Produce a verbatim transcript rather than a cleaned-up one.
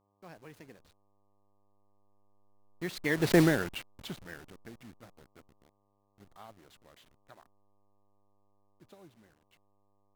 Go ahead. What do you think it is? You're scared to say marriage. It's just marriage, okay? Gee, it's not that difficult. It's an obvious question. Come on. It's always marriage.